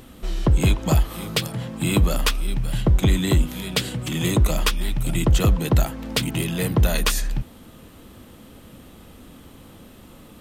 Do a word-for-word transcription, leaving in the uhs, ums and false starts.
Yepa, yeba, Kilele, Ileka, you dey chop better, you dey lem tight.